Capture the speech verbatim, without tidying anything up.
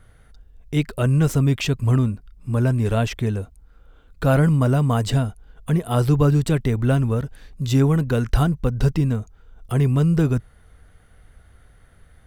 एक अन्न समीक्षक म्हणून मला निराश केलं, कारण मला माझ्या आणि आजूबाजूच्या टेबलांवर जेवण गलथान पद्धतीनं आणि मंद गतीनं मिळत होतं.